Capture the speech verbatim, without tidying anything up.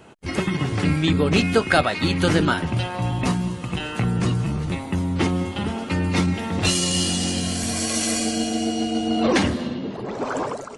Mi bonito caballito de mar.